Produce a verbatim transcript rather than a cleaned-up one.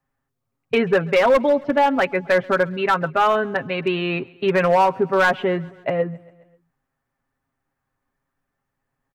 is available to them? Like, is there sort of meat on the bone that maybe even Wall Cooper Rush is, is